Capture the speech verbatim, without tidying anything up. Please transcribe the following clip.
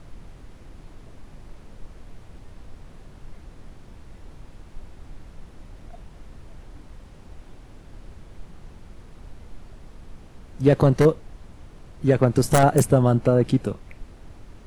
¿Y a cuánto, y a cuánto está esta manta de Quito?